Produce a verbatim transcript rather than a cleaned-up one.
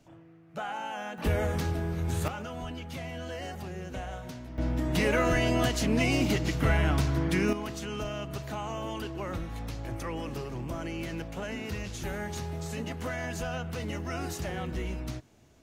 Buy dirt, find the one you can't live without. Get a ring, let your knee hit the ground. Do what you love but call it work. And throw a little money in the plate at church. Send your prayers up and your roots down deep.